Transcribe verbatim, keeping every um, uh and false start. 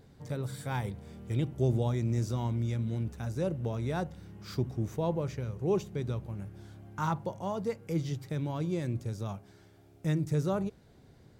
الخیل، یعنی قوای نظامی منتظر باید شکوفا باشه، رشد پیدا کنه. ابعاد اجتماعی انتظار انتظار